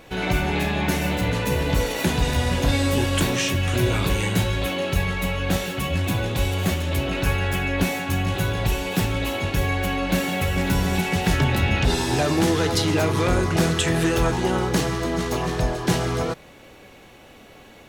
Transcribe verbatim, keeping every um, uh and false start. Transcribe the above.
Ne touche plus à rien. L'amour est-il aveugle? Tu verras bien.